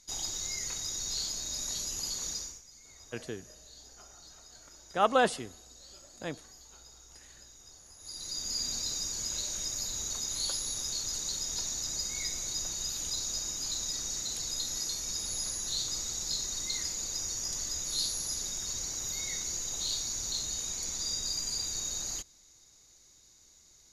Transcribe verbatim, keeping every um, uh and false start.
Attitude. God bless you. Thank you.